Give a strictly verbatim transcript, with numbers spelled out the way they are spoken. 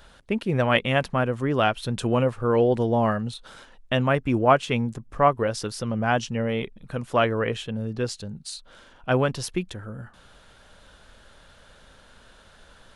thinking that my aunt might have relapsed into one of her old alarms and might be watching the progress of some imaginary conflagration in the distance. I went to speak to her.